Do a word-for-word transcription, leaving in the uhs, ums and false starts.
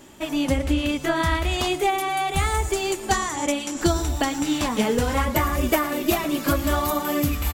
Hai divertito a ridere, a ti fare in compagnia. E allora dai, dai, vieni con noi.